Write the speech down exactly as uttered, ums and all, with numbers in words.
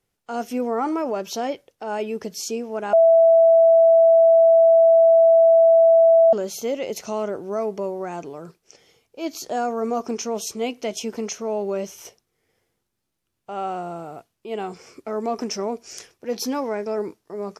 Uh, if you were on my website, uh, you could see what I listed. It's called a Robo Rattler. It's a remote control snake that you control with, uh, you know, a remote control, but it's no regular remote